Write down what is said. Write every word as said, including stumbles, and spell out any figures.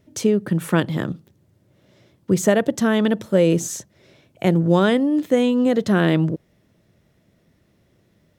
to confront him. We set up a time and a place, and one thing at a time.